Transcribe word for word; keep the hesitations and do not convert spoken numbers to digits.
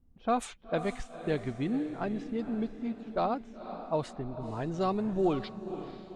erwächst der Gewinn eines jeden Mitgliedstaats aus dem gemeinsamen Wohlstand.